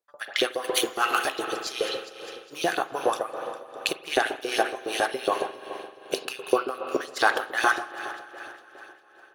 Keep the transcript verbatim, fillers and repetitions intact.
Atyeko cimaka alip acel mia aboro ki pyera abiro wiye aryo pi gin kuno me cato dano.